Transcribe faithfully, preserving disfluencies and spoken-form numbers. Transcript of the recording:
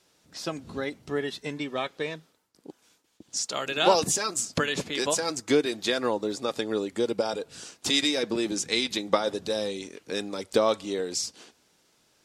some great British indie rock band? Started up. Well, it sounds British people. It sounds good in general. There's nothing really good about it. T D, I believe, is aging by the day in like dog years.